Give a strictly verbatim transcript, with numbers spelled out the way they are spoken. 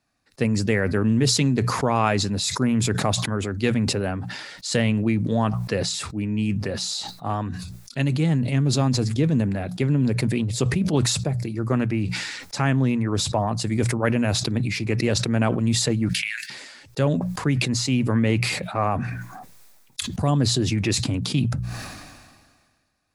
things there. They're missing the cries and the screams their customers are giving to them, saying, we want this, we need this. Um, and again, Amazon has given them that, given them the convenience. So people expect that you're going to be timely in your response. If you have to write an estimate, you should get the estimate out when you say you can. Don't preconceive or make um, promises you just can't keep.